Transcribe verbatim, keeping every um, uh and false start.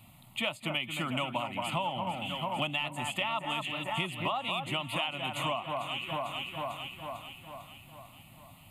just to make sure nobody's home. When that's established, his buddy jumps out of the truck.